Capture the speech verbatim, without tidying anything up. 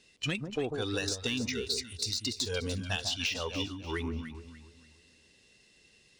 To make poker less dangerous, it is determined that he shall be ring.